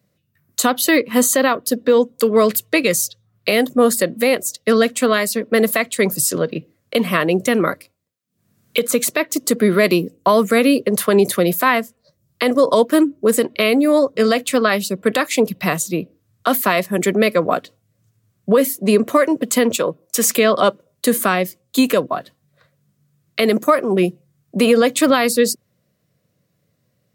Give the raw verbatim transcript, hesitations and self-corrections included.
Topsoe has set out to build the world's biggest and most advanced electrolyzer manufacturing facility in Herning, Denmark. It's expected to be ready already in twenty twenty-five and will open with an annual electrolyzer production capacity of five hundred megawatt, with the important potential to scale up to five gigawatt. And importantly, the electrolyzers